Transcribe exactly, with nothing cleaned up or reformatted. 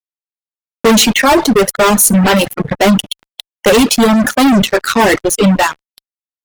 When she tried to withdraw some money from her bank account, the A T M claimed her card was invalid.